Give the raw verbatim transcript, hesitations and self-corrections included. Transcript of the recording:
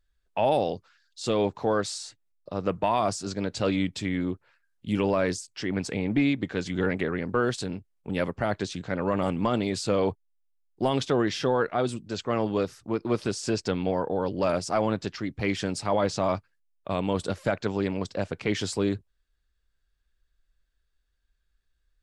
all. So of course, uh, the boss is going to tell you to utilize treatments A and B because you're going to get reimbursed. And when you have a practice, you kind of run on money. So long story short, I was disgruntled with, with, with this system more or less. I wanted to treat patients how I saw uh, most effectively and most efficaciously.